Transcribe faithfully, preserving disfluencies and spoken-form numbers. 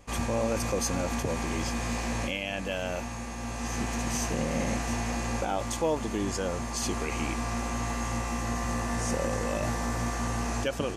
Well, that's close enough, twelve degrees. And uh, about twelve degrees of superheat. So uh, definitely